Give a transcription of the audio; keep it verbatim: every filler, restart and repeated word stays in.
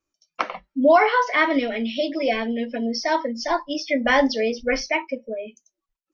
Morehouse Avenue and Hagley Avenue from the south and southeastern boundaries, respectively.